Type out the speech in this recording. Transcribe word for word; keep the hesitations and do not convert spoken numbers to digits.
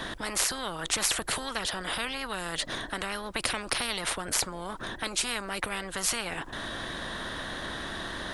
Mansour, just recall that unholy word, and I will become caliph once more, and you my Grand Vizier.